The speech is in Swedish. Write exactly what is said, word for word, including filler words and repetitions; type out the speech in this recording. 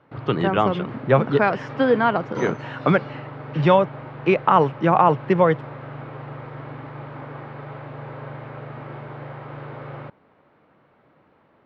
i den branschen. Jag, jag, Stina hela tiden. Ja, men jag, är all, jag har alltid varit